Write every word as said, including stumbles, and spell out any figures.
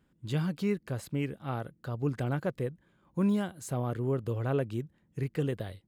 ᱡᱟᱦᱟᱝᱜᱤᱨ ᱠᱟᱥᱢᱤᱨ ᱟᱨ ᱠᱟᱵᱩᱞ ᱫᱟᱬᱟ ᱠᱟᱛᱮᱫ ᱩᱱᱤᱭᱟᱜ ᱥᱟᱣᱟᱨ ᱨᱩᱣᱟᱹᱲ ᱫᱚᱲᱦᱟ ᱞᱟᱹᱜᱤᱫ ᱨᱤᱠᱟᱹ ᱞᱮᱫᱟᱭ ᱾